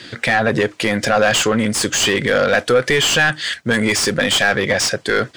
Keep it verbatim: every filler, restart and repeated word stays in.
kell egyébként, ráadásul nincs szükség letöltésre, böngészőben is elvégezhető.